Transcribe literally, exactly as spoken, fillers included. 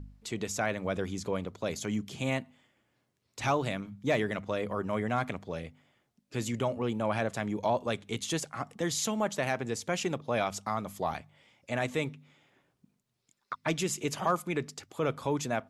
to deciding whether he's going to play. So you can't tell him, yeah, you're going to play, or no, you're not going to play, because you don't really know ahead of time. You all like it's just there's so much that happens, especially in the playoffs, on the fly. And I think I just it's hard for me to, to put a coach in that